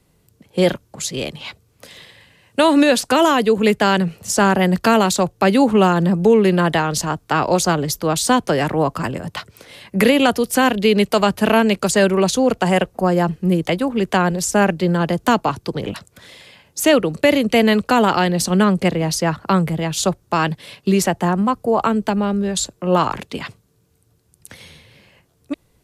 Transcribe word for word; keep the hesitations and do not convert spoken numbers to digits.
herkkusieniä. No myös kalaa juhlitaan. Saaren kalasoppajuhlaan Bullinadaan saattaa osallistua satoja ruokailijoita. Grillatut sardiinit ovat rannikkoseudulla suurta herkkua ja niitä juhlitaan sardinade-tapahtumilla. Seudun perinteinen kala-aines on ankerias ja ankeriassoppaan lisätään makua antamaan myös laardia.